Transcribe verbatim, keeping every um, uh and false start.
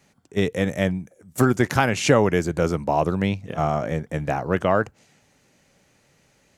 it, and and for the kind of show it is, it doesn't bother me yeah. uh, in in that regard.